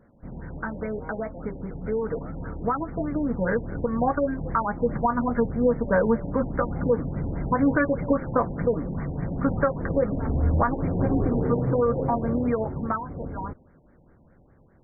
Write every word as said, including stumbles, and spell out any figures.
and they erected this building. One of the leaders, the modern artist one hundred years ago, was Gustav Klimt. Have you heard of Gustav Klimt? Gustav Klimt, one of his paintings was sold on the New York market last